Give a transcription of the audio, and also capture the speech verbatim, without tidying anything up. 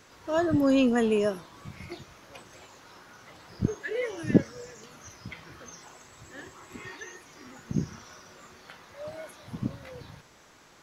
Paano mo hingali, ah?